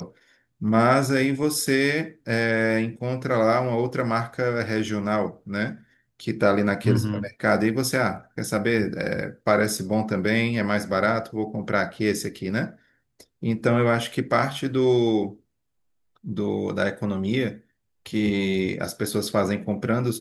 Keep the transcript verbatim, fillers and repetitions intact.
Mas aí você é, encontra lá uma outra marca regional, né? Que está ali naquele Uhum. supermercado. E você, ah, quer saber? É, parece bom também, é mais barato, vou comprar aqui esse aqui, né? Então eu acho que parte do, do, da economia que as pessoas fazem comprando